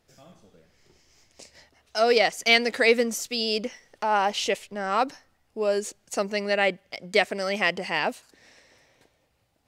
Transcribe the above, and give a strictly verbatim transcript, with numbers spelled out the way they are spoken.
console there. Oh yes, and the Craven Speed uh, shift knob was something that I definitely had to have.